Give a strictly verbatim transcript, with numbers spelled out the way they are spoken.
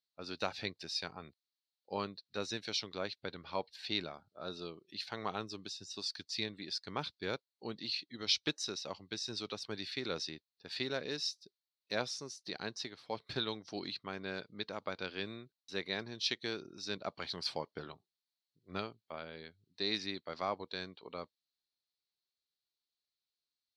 Also da fängt es ja an. Und da sind wir schon gleich bei dem Hauptfehler. Also ich fange mal an, so ein bisschen zu skizzieren, wie es gemacht wird. Und ich überspitze es auch ein bisschen, so dass man die Fehler sieht. Der Fehler ist, erstens, die einzige Fortbildung, wo ich meine Mitarbeiterinnen sehr gern hinschicke, sind Abrechnungsfortbildungen. Ne? Bei Daisy, bei Warbodent oder